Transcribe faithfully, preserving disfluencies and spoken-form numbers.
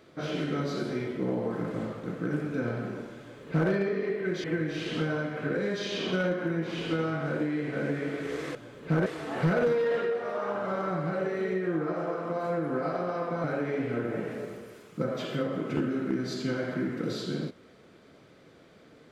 Thank you, Lord, about the Vrindavan. Hare Krishna, Krishna, Krishna, Krishna, Hare Hare, Hare Hare Rama, Hare Rama, Rama Hare Hare. Lakshakapatra Livyas Jakri Tasya.